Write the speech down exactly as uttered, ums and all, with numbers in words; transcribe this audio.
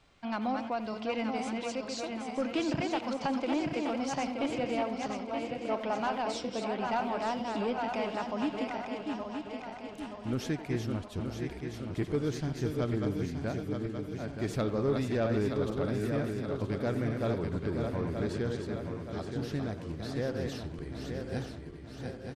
amor cuando quieren decir sexo? ¿Por qué enreda constantemente con esa especie de autoproclamada superioridad moral y ética en la política? No sé qué es más chocante, que Pedro Sánchez hable de humildad, que Salvador Illa hable de transparencia, o que Carmen Calvo y Pablo Iglesias acusen a quien sea de superioridad.